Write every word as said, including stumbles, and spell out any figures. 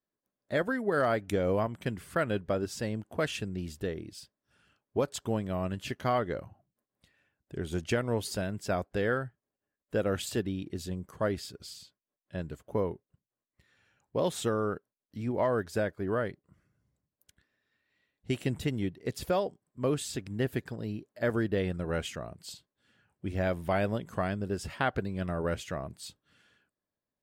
Everywhere I go, I'm confronted by the same question these days. What's going on in Chicago? There's a general sense out there that our city is in crisis. End of quote. Well, sir, you are exactly right. He continued, it's felt most significantly every day in the restaurants. We have violent crime that is happening in our restaurants.